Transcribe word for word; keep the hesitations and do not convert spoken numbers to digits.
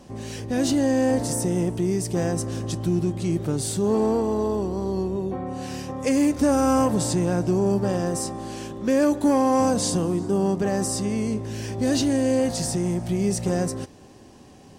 E a gente sempre esquece de tudo que passou. Então você adormece, meu coração enobrece. E a gente sempre esquece.